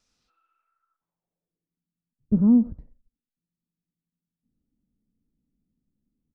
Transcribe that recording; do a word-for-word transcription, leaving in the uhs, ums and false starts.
braucht.